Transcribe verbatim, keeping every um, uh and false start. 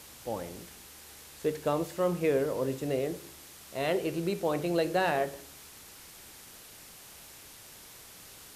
point. So it comes from here, originates, and it will be pointing like that